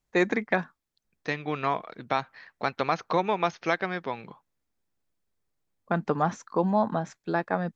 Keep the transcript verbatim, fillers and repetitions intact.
tétrica. Tengo uno, va, cuanto más como, más flaca me pongo. Cuanto más como, más flaca me